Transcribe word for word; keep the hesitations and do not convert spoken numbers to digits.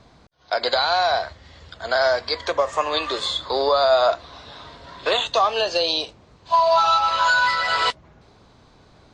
يا جدعان انا جبت برفان ويندوز، هو ريحته عامله زي